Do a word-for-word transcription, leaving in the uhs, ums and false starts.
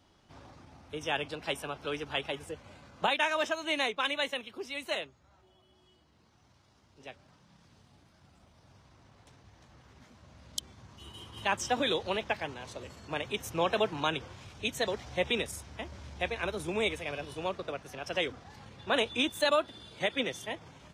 এই যে আরেকজন খাইছে মাত্র, ওই যে ভাই খাইতেছে। ভাই টাকা পয়সা তো দেই নাই, পানি পাইছেন, কি খুশি হয়েছেন? যাক, কাজটা হইলো অনেক টাকার না আসলে, মানে it's not about money, it's about happiness. হ্যাঁ, হ্যাপি, আমি তো জুম হয়ে গেছে ক্যামেরা, জুম আউট করতে পারতেছি না। আচ্ছা যাই হোক, মানে ইটস অ্যাবাউট হ্যাপিনেস। হ্যাঁ,